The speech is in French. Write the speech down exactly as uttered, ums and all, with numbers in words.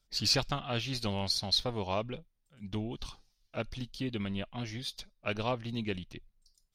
Si certains agissent dans un sens favorable, d'autres, appliqués de manière injuste, aggravent l'inégalité.